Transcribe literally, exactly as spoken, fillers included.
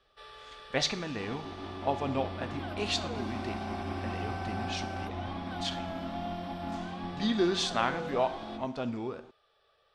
Hvad skal man lave, og hvornår er det en ekstra god idé at lave denne supplerende træning? Ligeledes snakker vi om, om der er noget